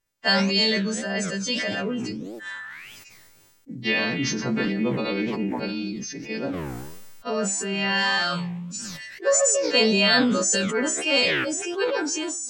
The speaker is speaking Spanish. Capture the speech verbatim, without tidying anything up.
También le gusta a esta chica, la última. Ya, y se están peleando para ver cuál se queda. O sea, no sé si peleándose, pero es que, es que William sí es